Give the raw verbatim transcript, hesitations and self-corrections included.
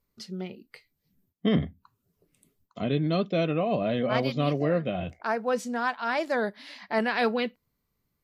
to make. Hmm. I didn't note that at all. I, I, I was not either. aware of that. I was not either. And I went